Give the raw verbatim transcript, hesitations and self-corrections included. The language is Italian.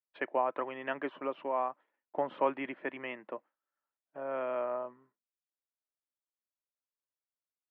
C quattro, quindi neanche sulla sua console di riferimento. Uh,